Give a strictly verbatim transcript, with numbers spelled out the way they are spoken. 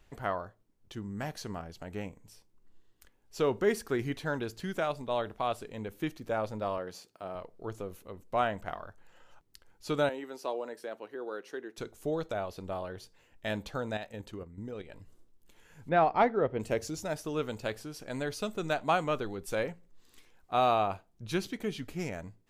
power to maximize my gains. So basically, he turned his two thousand dollar deposit into fifty thousand dollars uh, worth of, of buying power. So then I even saw one example here where a trader took four thousand dollars and turned that into a million. Now, I grew up in Texas, and I still live in Texas, and there's something that my mother would say, uh, just because you can